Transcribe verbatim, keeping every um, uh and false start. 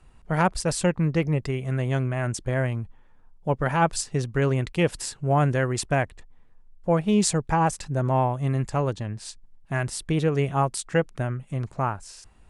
Perhaps a certain dignity in the young man's bearing, or perhaps his brilliant gifts won their respect, for he surpassed them all in intelligence, and speedily outstripped them in class.